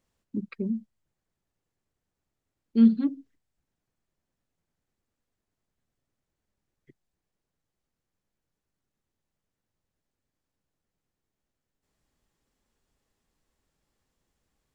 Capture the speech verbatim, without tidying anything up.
Ok. Ujú.